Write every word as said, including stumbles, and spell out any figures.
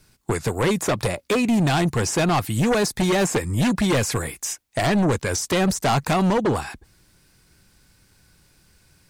with rates up to eighty-nine percent off U S P S and U P S rates, and with the Stamps dot com mobile app.